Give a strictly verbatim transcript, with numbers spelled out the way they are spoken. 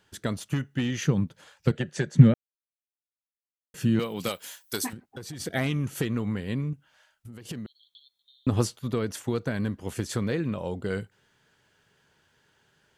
Das ist ganz typisch und da gibt es jetzt nur für, oder das, das ist ein Phänomen. Welche Möglichkeiten hast du da jetzt vor deinem professionellen Auge?